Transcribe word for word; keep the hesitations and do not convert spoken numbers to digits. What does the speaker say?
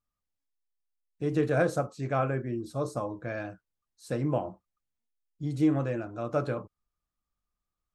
你藉著喺十字架裏邊所受嘅死亡，以致我哋能夠得着